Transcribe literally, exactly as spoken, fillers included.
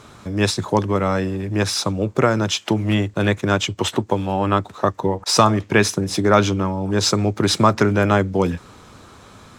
mjesnih odbora i mjesne samouprave. Znači tu mi na neki način postupamo onako kako sami predstavnici građana u mjesnoj samoupravi smatraju da je najbolje.